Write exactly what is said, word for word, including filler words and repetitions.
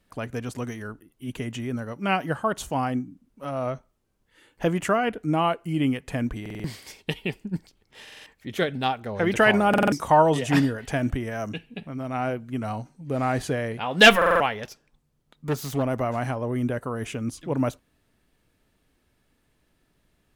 Like they just look at your E K G and they go, nah, your heart's fine. Uh, have you tried not eating at ten p.m.? Have you tried not going Have you to tried Carl's? not eating Carl's yeah. Junior at ten p.m.? And then I, you know, then I say, I'll never buy it. This is when I buy my Halloween decorations. What am I